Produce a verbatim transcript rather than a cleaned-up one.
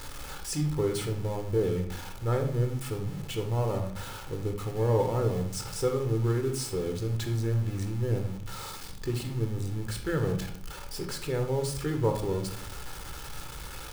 seaports from Bombay, nine men from Jamana of the Comoro Islands, seven liberated slaves, and two Zambezi men, taking them as an experiment, six camels, three buffaloes,